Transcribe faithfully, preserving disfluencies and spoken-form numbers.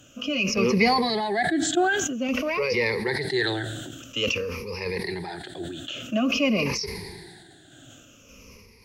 I'm kidding. So it's available at all record stores? Is that correct? Right. Yeah, Record Theater. Theater will have it in about a week. No kidding. Yes.